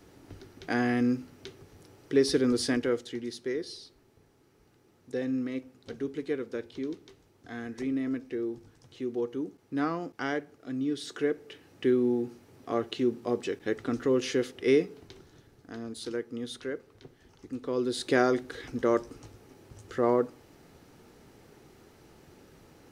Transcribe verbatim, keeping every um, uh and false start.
and place it in the center of three D space. Then make a duplicate of that cube and rename it to cube zero two. Now add a new script to our cube object. Hit control shift A and select new script. You can call this calc.prod